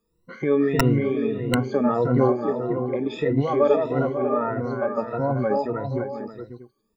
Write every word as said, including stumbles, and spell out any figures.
Filme nacional que eu, ele chegou agora para as plataformas.